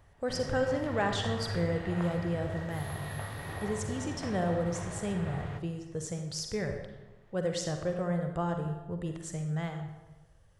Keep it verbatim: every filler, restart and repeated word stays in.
For supposing a rational spirit be the idea of a man, it is easy to know what is the same man, viz. The same spirit, whether separate or in a body, will be the same man.